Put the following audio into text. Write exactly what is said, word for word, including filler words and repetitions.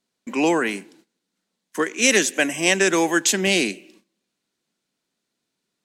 glory, for it has been handed over to me.